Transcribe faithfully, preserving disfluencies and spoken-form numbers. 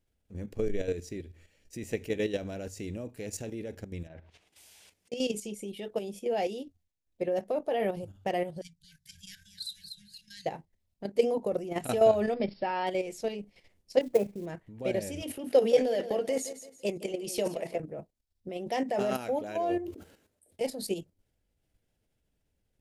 También podría decir, si se quiere llamar así, ¿no? Que es salir a caminar. Sí, sí, sí, yo coincido ahí, pero después para los, para los deportes, digamos, soy, soy muy mala. No tengo coordinación, no me sale, soy, soy pésima, pero sí Bueno, disfruto viendo deportes en televisión, por ejemplo. Me encanta ver ah, claro. fútbol, eso sí.